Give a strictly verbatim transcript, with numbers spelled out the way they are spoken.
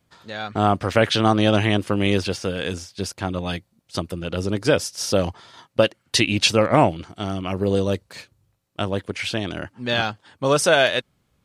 Yeah. Uh, perfection, on the other hand, for me is just a, is just kind of like something that doesn't exist. So, but to each their own. Um, I really like I like what you're saying there. Yeah, Melissa,